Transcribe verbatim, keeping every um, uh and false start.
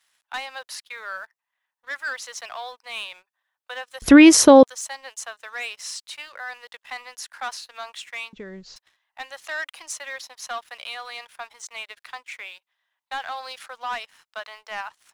I am obscure. Rivers is an old name, but of the three sole descendants of the race, two earn the dependence crust among strangers, and the third considers himself an alien from his native country, not only for life, but in death.